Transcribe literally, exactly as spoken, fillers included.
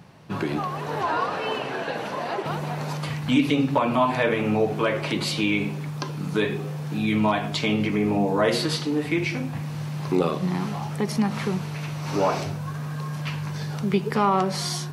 Been. Do you think by not having more black kids here that you might tend to be more racist in the future? No. No, that's not true. Why? Because